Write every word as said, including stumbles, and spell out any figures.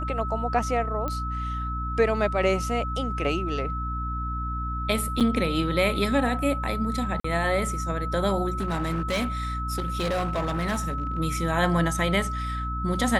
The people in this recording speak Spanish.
porque no como casi arroz, pero me parece increíble. Es increíble y es verdad que hay muchas variedades y sobre todo últimamente surgieron, por lo menos en mi ciudad, en Buenos Aires, muchas